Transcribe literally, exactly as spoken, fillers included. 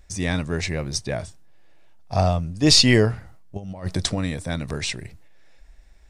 It's the anniversary of his death. Um, this year will mark the twentieth anniversary.